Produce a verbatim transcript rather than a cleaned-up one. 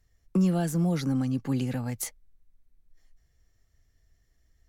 невозможно манипулировать.